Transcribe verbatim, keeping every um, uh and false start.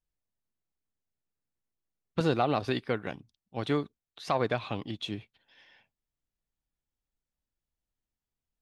不是蓝老师一个人，我就稍微的哼一句。